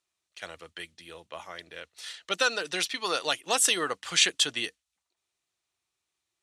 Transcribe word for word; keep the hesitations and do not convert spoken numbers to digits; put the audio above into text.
kind of a big deal behind it. But then there's people that, like, let's say you were to push it to the